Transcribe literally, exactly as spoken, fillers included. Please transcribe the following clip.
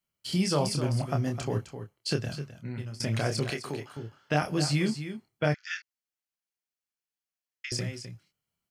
he's also he's been also a mentor, mentor to them, to them. Mm-hmm. You know, saying, guys, okay, guys, cool. okay, cool. That was, that you, was you back then. Amazing. Amazing.